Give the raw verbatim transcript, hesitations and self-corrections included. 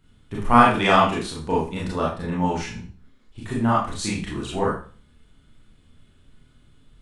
Deprived of the objects of both intellect and emotion, he could not proceed to his work.